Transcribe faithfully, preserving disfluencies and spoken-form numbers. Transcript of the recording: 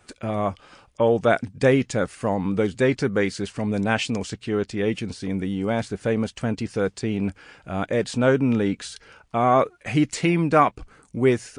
uh, all that data from those databases from the National Security Agency in the U S, the famous twenty thirteen uh, Ed Snowden leaks, uh, he teamed up with